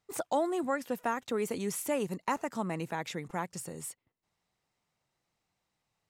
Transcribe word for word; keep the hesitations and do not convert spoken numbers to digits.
This only works with factories that use safe and ethical manufacturing practices.